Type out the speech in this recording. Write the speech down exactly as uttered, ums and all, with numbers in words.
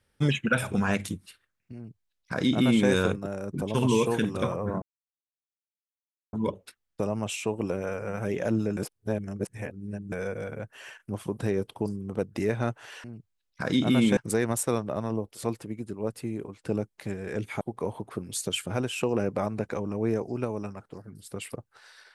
مش مرافقه معاكي مم. انا حقيقي. شايف آه، ان طالما الشغل واخد الشغل اكبر اه الوقت. طالما الشغل آه، هيقلل دايما، بس ان آه، المفروض هي تكون مبدياها. مم. انا حقيقي. شايف زي مثلا انا لو اتصلت بيجي دلوقتي قلت لك آه، الحق اخوك او اخوك في المستشفى، هل الشغل هيبقى عندك اولوية اولى ولا انك تروح المستشفى؟